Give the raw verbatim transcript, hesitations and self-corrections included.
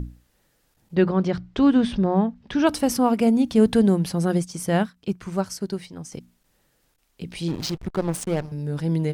De grandir tout doucement, toujours de façon organique et autonome, sans investisseur, et de pouvoir s'autofinancer. Et puis, j'ai pu commencer à me rémunérer